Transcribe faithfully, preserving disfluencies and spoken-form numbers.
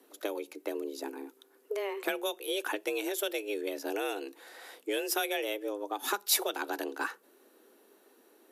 되고 있기 때문이잖아요. 네. 결국 이 갈등이 해소되기 위해서는 윤석열 예비후보가 확 치고 나가든가